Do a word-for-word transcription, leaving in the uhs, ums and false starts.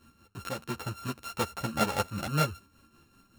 Ich glaube, der Konflikt, das kennt man aber auch in anderen